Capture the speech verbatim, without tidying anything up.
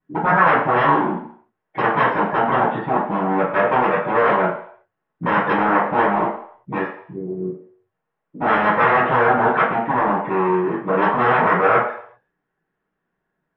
Y bueno, al final creo que se centra muchísimo como en la parte negativa de la, de la tecnología, ¿no? Este, me acuerdo mucho de un capítulo en el que María Julia Robert